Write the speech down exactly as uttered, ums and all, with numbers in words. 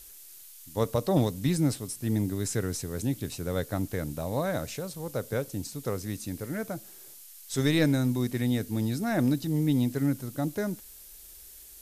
Вот потом вот бизнес, вот стриминговые сервисы возникли, все давай контент, давай, а сейчас вот опять Институт развития интернета. Суверенный он будет или нет, мы не знаем, но тем не менее интернет — это контент.